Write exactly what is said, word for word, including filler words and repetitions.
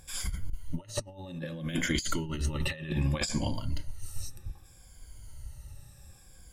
Westmoreland Elementary School is located in Westmoreland.